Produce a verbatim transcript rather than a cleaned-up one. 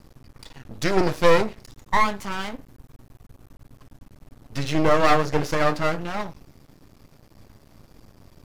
Doing the thing. On time. Did you know I was going to say on time? No.